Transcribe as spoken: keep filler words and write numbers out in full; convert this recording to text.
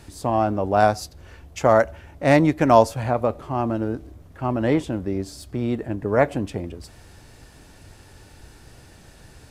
you saw in the last chart. And you can also have a common, combination of these speed and direction changes.